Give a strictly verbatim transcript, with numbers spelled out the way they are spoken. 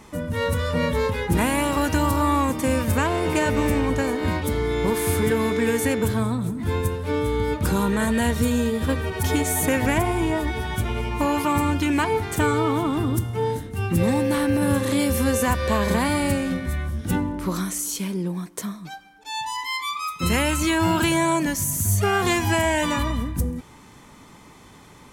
Mer odorante et vagabonde, aux flots bleus et bruns, comme un navire qui s'éveille au vent du matin. Mon âme rêveuse appareille pour un ciel lointain. Tes yeux où rien ne se révèle,